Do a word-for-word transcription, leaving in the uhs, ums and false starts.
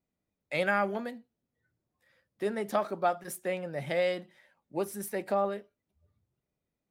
Ain't I a woman? Then they talk about this thing in the head. What's this they call it?